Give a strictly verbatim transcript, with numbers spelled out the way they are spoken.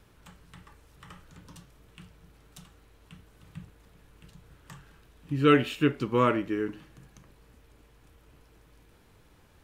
He's already stripped the body, dude.